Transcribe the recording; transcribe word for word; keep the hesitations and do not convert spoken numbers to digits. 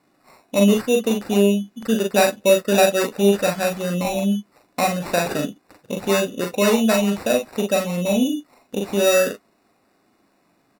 And this will take you to the for Collaborate page that has your name on the session. If you're recording by yourself, click on your name. If you're